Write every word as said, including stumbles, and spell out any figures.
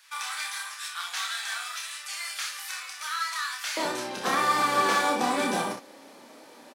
I wanna know.